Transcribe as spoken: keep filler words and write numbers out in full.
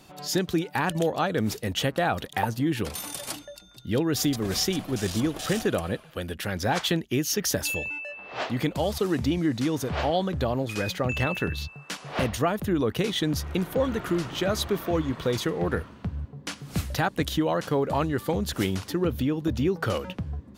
Simply add more items and check out as usual. You'll receive a receipt with the deal printed on it when the transaction is successful. You can also redeem your deals at all McDonald's restaurant counters. At drive-thru locations, inform the crew just before you place your order. Tap the Q R code on your phone screen to reveal the deal code.